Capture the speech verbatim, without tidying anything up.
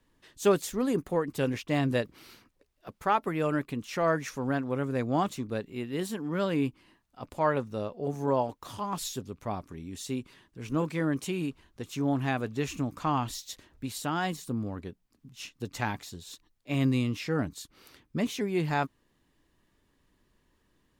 So it's really important to understand that a property owner can charge for rent whatever they want to, but it isn't really a part of the overall costs of the property. You see, there's no guarantee that you won't have additional costs besides the mortgage, the taxes, and the insurance. Make sure you have